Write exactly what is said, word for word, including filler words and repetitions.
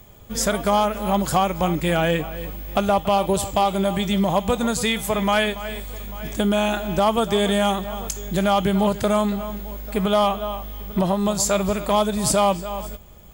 सरकार गमखार बन के आए। अल्लाह पाक उस पाक नबी की मुहब्बत नसीब फरमाए। तो मैं दावत दे रहा जनाब मोहतरम किबला मोहम्मद सरवर कादरी साहब